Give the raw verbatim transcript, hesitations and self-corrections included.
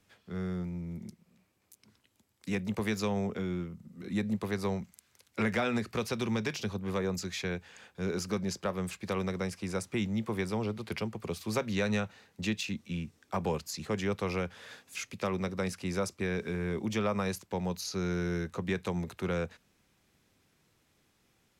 jedni powiedzą, jedni powiedzą legalnych procedur medycznych odbywających się zgodnie z prawem w szpitalu na Gdańskiej Zaspie, inni powiedzą, że dotyczą po prostu zabijania dzieci i aborcji. Chodzi o to, że w szpitalu na Gdańskiej Zaspie udzielana jest pomoc kobietom, które